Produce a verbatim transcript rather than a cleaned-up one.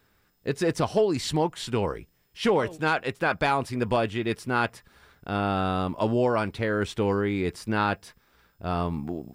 It's it's a holy smoke story. Sure, oh. it's not it's not balancing the budget. It's not um, a war on terror story. It's not um,